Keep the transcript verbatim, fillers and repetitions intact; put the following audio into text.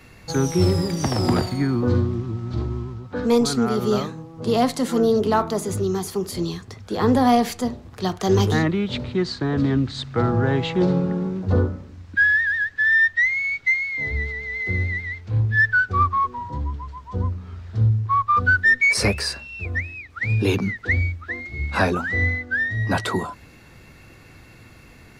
Menschen wie wir. Die Hälfte von ihnen glaubt, dass es niemals funktioniert. Die andere Hälfte glaubt an Magie. And each kiss an inspiration. Sex, Leben, Heilung, Natur.